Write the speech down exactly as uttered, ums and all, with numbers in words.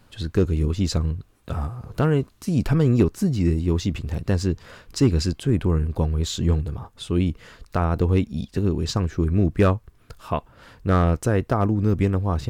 就是各个游戏商啊、呃，当然自己他们有自己的游戏平台，但是这个是最多人广为使用的嘛，所以大家都会以这个为上去为目标。好，那在大陆那边的话，现